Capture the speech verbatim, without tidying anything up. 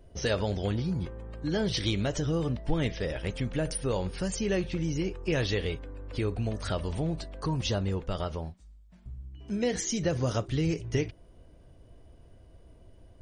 C'est à vendre en ligne. Lingerie Matterhorn point F R est une plateforme facile à utiliser et à gérer, qui augmentera vos ventes comme jamais auparavant. Merci d'avoir appelé Tech.